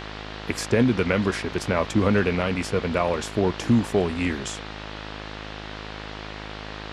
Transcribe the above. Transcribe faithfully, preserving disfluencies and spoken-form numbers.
Extended the membership, it's now two hundred ninety-seven dollars for two full years.